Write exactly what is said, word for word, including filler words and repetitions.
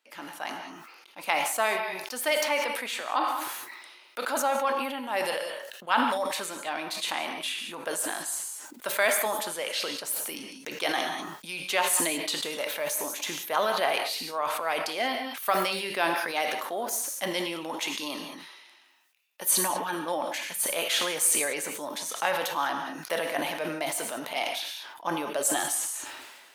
kind of thing. Okay, so does that take the pressure off? Because I want you to know that one launch isn't going to change your business. The first launch is actually just the beginning. You just need to do that first launch to validate your offer idea. From there you go and create the course, and then you launch again. It's not one launch, it's actually a series of launches over time that are going to have a massive impact on your business.